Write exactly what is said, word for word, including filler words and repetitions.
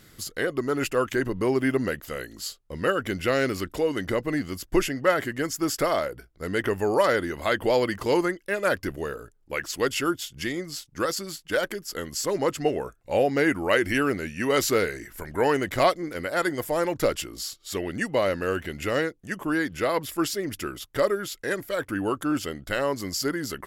and diminished our capability to make things. American Giant is a clothing company that's pushing back against this tide. They make a variety of high-quality clothing and activewear, like sweatshirts, jeans, dresses, jackets, and so much more. All made right here in the U S A, from growing the cotton and adding the final touches. So when you buy American Giant, you create jobs for seamsters, cutters, and factory workers in towns and cities across